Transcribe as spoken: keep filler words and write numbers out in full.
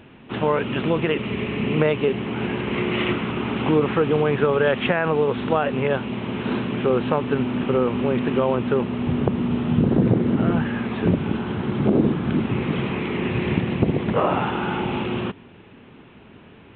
for it. Just look at it, make it. Glue the friggin' wings over there. Channel a little slot in here, so there's something for the wings to go into. Uh,